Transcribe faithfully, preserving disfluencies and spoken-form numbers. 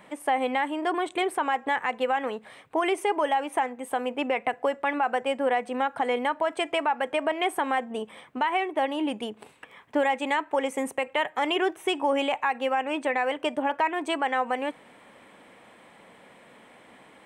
શહેરના હિન્દુ મુસ્લિમ સમાજના આગેવાનોએ પોલીસે બોલાવી શાંતિ સમિતિ બેઠક કોઈપણ બાબતે ધોરાજીમાં ખલેલ ન પહોંચે તે બાબતે બંને સમાજની બાહેંધણી લીધી। ધોરાજીના પોલીસ ઇન્સ્પેક્ટર અનિરુદ્ધસિંહ ગોહિલે આગેવાનોએ જણાવેલ કે ધોળકાનો જે બનાવ બન્યો